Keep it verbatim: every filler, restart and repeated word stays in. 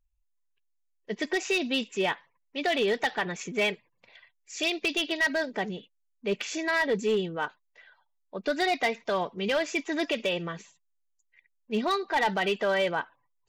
美しいビーチや緑豊かな自然、神秘的な文化に歴史のある寺院は、訪れた人を魅了し続けています。日本からバリ島へは